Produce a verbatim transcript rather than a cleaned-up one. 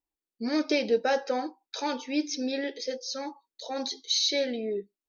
Montée de Battant, trente-huit mille sept cent trente Chélieu